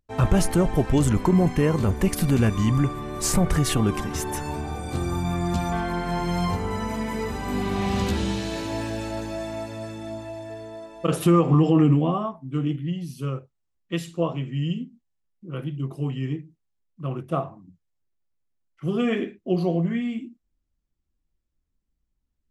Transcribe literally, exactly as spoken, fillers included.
Un pasteur propose le commentaire d'un texte de la Bible centré sur le Christ. Pasteur Laurent Lenoir de l'église Espoir et Vie de la ville de Croyer dans le Tarn. Je voudrais aujourd'hui